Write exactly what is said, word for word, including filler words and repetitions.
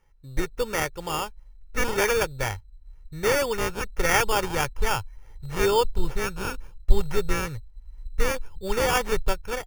वित्त मैह्कमा ढिल्लड़ लगदा ऐ। में उ'नें गी त्रै बारी आखेआ जे ओह् तुसें गी पुज्ज देन, ते उ'नें अजें तक्कर